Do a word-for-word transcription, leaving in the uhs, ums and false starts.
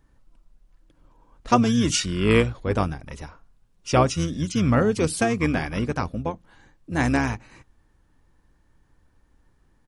他们一起回到奶奶家，小青一进门就塞给奶奶一个大红包。奶奶，